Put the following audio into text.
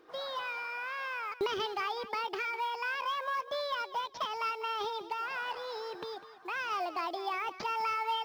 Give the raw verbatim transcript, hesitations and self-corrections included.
महंगाई बढ़ावेला रे मोदिया, देखेला नहीं गरीबी, बैलगाड़िया चलावे